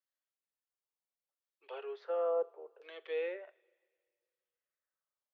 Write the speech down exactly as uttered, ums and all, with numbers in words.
भरोसा टूटने पे